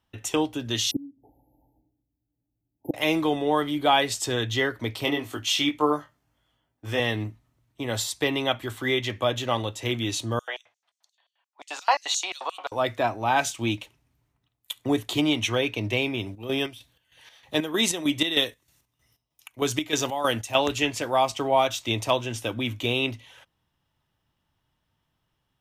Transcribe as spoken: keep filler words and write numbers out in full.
tilted the sheet to angle more of you guys to Jerick McKinnon for cheaper than, you know, spending up your free agent budget on Latavius Murray. We designed the sheet a little bit like that last week with Kenyon Drake and Damian Williams. And the reason we did it was because of our intelligence at Roster Watch, the intelligence that we've gained